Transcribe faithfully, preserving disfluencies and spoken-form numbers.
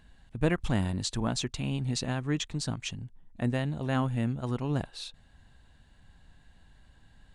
A better plan is to ascertain his average consumption and then allow him a little less.